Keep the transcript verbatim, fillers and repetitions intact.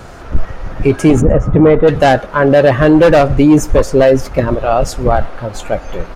It is estimated that under a hundred of these specialized cameras were constructed.